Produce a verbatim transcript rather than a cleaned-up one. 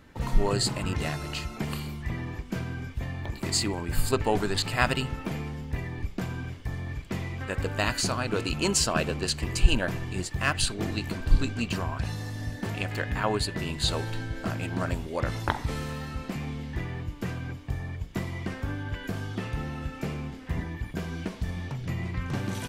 cause any damage. You can see when we flip over this cavity that the backside or the inside of this container is absolutely completely dry after hours of being soaked uh, in running water.